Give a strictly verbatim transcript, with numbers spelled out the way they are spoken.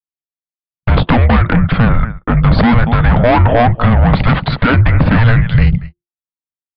The stumbled and fell, and the silent honker was left standing silently.